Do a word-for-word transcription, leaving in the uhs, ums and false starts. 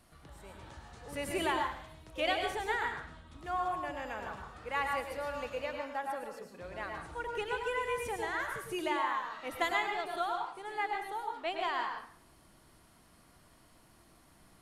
Sí. Cecilia, ¿quieres adicionar? No, no, no, no, no. Gracias, yo le quería contar sobre su programa. ¿Por qué no quiere adicionar, Cecilia? ¿Está nervioso? ¿Tiene la razón? Venga.